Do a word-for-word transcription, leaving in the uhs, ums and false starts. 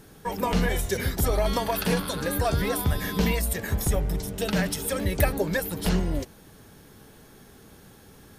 На месте, все равно воскресну для словесной мести. Все будет иначе, все не как у местных шлюх.